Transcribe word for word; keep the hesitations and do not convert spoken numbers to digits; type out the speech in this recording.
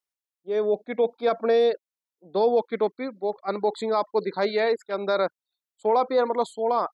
ये walkie talkie अपने दो वॉकी टॉकी अनबॉक्सिंग आपको दिखाई है। इसके अंदर सोलह पेयर मतलब सोलह